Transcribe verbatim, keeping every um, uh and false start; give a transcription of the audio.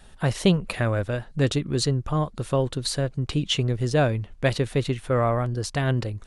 I think, however, that it was in part the fault of certain teaching of his own, better fitted for our understanding